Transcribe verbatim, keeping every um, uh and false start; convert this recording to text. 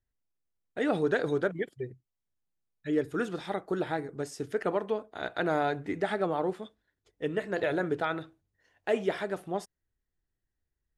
ايوه، هو ده هو ده بيفرق. هي الفلوس بتحرك كل حاجه، بس الفكره برضو انا دي, دي حاجه معروفه، ان احنا الاعلام بتاعنا، اي حاجه في مصر